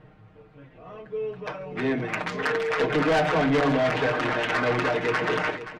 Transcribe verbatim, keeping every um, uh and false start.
Yeah, man. Well, congrats on your longevity, man. I know we gotta get to this.